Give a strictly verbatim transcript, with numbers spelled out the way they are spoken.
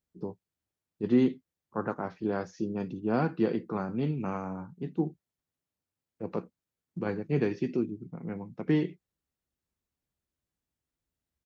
Gitu. Jadi produk afiliasinya dia, dia iklanin, nah itu dapat banyaknya dari situ juga memang. Tapi